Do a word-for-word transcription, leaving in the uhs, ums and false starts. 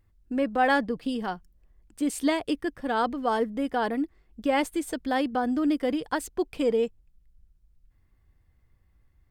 में बड़ा दुखी हा जिसलै इक खराब वाल्व दे कारण गैस दी सप्लाई बंद होने करी अस भुक्खे रेह्।